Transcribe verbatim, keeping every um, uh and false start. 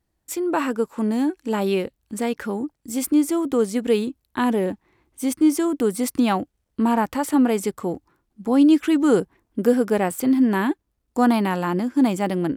बांसिन बाहागोखौनो लायो, जायखौ जिस्निजौ द'जिब्रै आरो जिस्निजौ द'जिस्निआव माराठा साम्रायजोखौ बयनिख्रुइबो गोहोगोरासिन होनना गनायना लानो होनाय जादोंमोन।